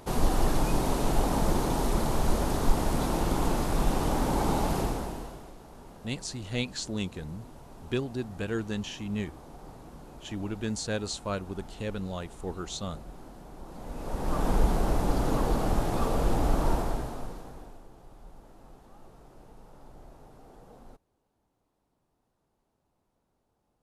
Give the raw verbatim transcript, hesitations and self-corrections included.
Nancy Hanks Lincoln builded better than she knew. She would have been satisfied with a cabin life for her son.